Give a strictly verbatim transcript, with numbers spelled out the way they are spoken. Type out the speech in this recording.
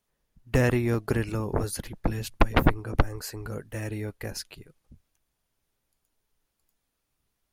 Dario Grillo was replaced by fingerbang singer Dario Cascio.